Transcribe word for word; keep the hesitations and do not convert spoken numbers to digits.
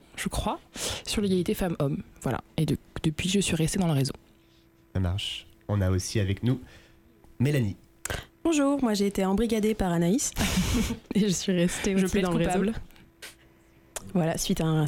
je crois, sur l'égalité femmes-hommes. Voilà. Et de, depuis, je suis restée dans le réseau. Ça marche. On a aussi avec nous Mélanie. Bonjour, moi j'ai été embrigadée par Anaïs et je suis restée aussi dans le réseau. Voilà, suite à un,